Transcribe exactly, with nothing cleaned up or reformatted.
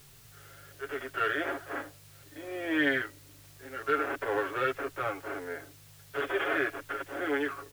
Это гитарист и иногда это сопровождается танцами. Почти все эти певцы, у них